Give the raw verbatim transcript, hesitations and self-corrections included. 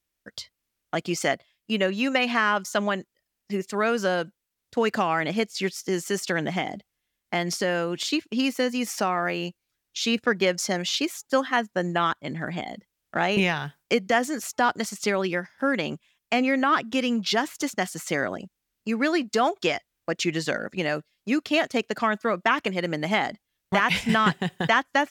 Like you said, you know, you may have someone who throws a toy car and it hits your his sister in the head. And so she he says he's sorry. She forgives him. She still has the knot in her head, right? Yeah. It doesn't stop necessarily your hurting, and you're not getting justice necessarily. You really don't get what you deserve. You know, you can't take the car and throw it back and hit him in the head. That's not, that's, that's